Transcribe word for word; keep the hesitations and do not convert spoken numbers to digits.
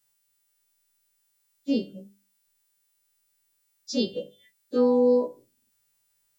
ठीक है, ठीक है। तो